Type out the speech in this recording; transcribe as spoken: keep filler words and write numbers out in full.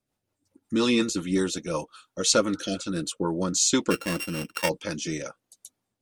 Millions of years ago, our seven continents were one supercontinent called Pangaea.